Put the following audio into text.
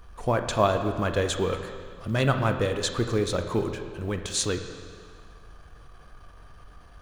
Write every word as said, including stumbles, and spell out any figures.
Quite tired with my day's work, I made up my bed as quickly as I could and went to sleep.